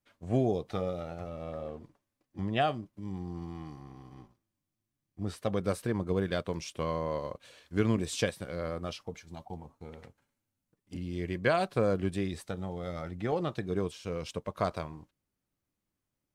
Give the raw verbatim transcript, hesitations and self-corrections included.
Вот. э, У меня... м, Мы с тобой до стрима говорили о том, что вернулись часть э, наших общих знакомых э, и ребят, э, людей из Стального Легиона. Ты говорил, что, что пока там